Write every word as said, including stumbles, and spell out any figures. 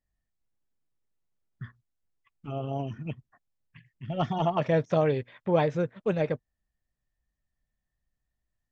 哦，OK，sorry，不好意思，问了一个